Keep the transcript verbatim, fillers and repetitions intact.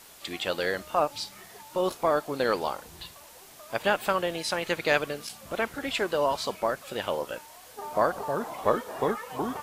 to each other, and pups both bark when they're alarmed. I've not found any scientific evidence, but I'm pretty sure they'll also bark for the hell of it. Bark, bark, bark, bark, bark.